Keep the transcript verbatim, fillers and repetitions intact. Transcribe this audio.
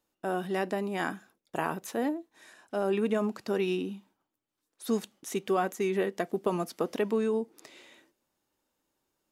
hľadania práce ľuďom, ktorí sú v situácii, že takú pomoc potrebujú.